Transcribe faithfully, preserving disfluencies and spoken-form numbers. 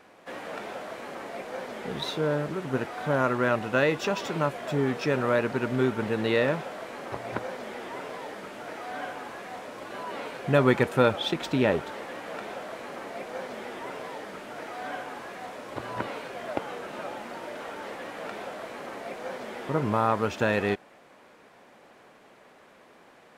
There's a little bit of cloud around today, just enough to generate a bit of movement in the air. No wicket for sixty-eight. What a marvellous day it is.